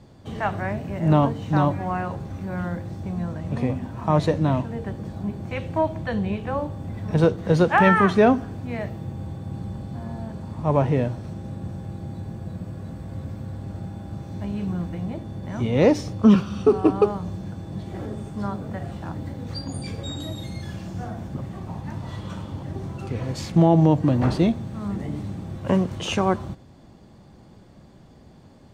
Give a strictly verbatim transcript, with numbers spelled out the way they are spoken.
Sharp, right? Yeah, no, sharp no. While you're stimulating. Okay, how's it now? Actually, the tip of the needle. Is it is it ah! painful still? Yeah. Uh, How about here? Are you moving it now? Yes. Oh, it's not that sharp. Okay, a small movement, you see? Mm. And short.